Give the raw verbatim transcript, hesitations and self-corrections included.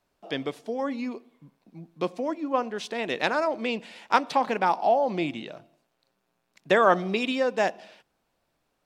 And before you, before you understand it, and I don't mean, I'm talking about all media. There are media that